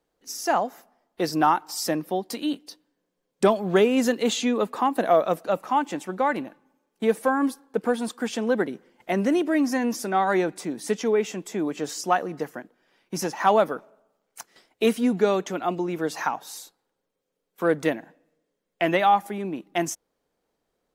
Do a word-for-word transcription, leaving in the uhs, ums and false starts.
itself is not sinful to eat. Don't raise an issue of, confidence, of, of conscience regarding it. He affirms the person's Christian liberty. And then he brings in scenario two, situation two, which is slightly different. He says, however, if you go to an unbeliever's house for a dinner and they offer you meat and